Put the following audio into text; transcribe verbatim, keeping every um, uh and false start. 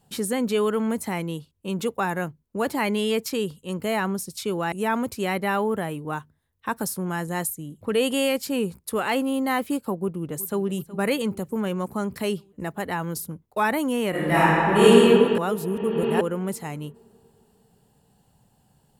shi zan je wurin mutane, in ji ƙwaron. Wata ne ya ce in gaya musu cewa ya mutu ya dawo rayuwa, haka su ma za su yi. Kurege ya ce, to ai ni na fi ka gudu da sauri, bari in tafi maimakon kai na faɗa musu. Ƙwaron ya yarda, kurege ya wurin mutane.